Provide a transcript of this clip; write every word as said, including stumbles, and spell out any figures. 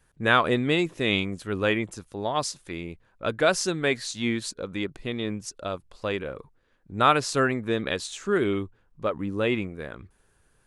Now, in many things relating to philosophy, Augustine makes use of the opinions of Plato, not asserting them as true, but relating them.